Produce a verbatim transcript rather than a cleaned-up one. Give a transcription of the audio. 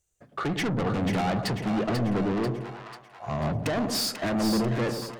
creature building guide to be a little uh, dense and a little bit